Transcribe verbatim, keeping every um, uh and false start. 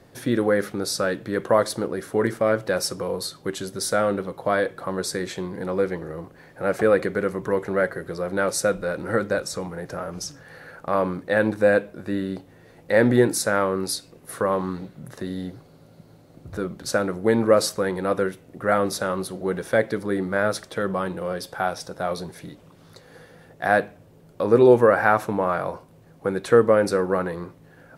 feet away from the site be approximately forty-five decibels, which is the sound of a quiet conversation in a living room. And I feel like a bit of a broken record because I've now said that and heard that so many times. Um, and that the ambient sounds from the the sound of wind rustling and other ground sounds would effectively mask turbine noise past a thousand feet. At a little over a half a mile, when the turbines are running,